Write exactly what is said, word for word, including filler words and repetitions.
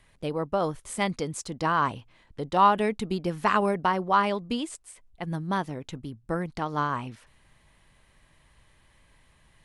They were both sentenced to die, the daughter to be devoured by wild beasts, and the mother to be burnt alive.